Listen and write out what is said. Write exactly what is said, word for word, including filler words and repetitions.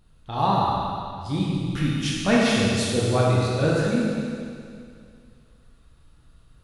Ah, ye preach patience with what is earthly,